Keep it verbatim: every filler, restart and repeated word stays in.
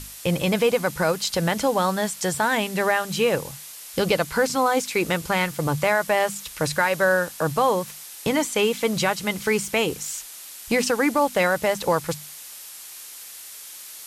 an innovative approach to mental wellness designed around you. You'll get a personalized treatment plan from a therapist, prescriber, or both in a safe and judgment-free space. Your Cerebral therapist or pres-